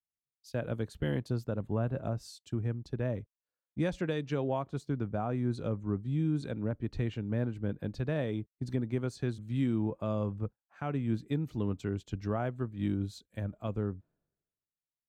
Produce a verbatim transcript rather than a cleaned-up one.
set of experiences that have led us to him today. Yesterday, Joe walked us through the values of reviews and reputation management, and today he's going to give us his view of how to use influencers to drive reviews and other.